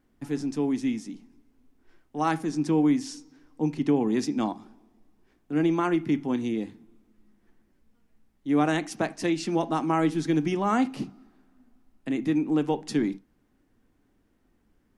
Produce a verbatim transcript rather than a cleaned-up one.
Life isn't always easy. Life isn't always hunky-dory, is it not? Are there any married people in here? You had an expectation what that marriage was going to be like, and it didn't live up to it.